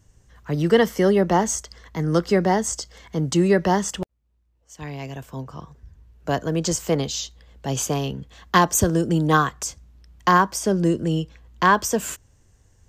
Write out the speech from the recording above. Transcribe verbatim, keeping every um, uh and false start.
Are you going to feel your best and look your best and do your best? Sorry, I got a phone call. But let me just finish by saying absolutely not. Absolutely, abso-